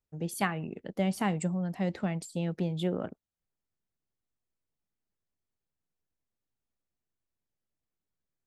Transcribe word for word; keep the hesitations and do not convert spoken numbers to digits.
备下雨了，但是下雨之后呢，它又突然之间又变热了。